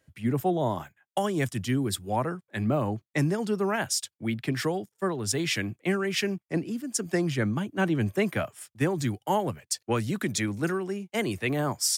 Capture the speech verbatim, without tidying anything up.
beautiful lawn. All you have to do is water and mow, and they'll do the rest. Weed control, fertilization, aeration, and even some things you might not even think of. They'll do all of it, while you can do literally anything else.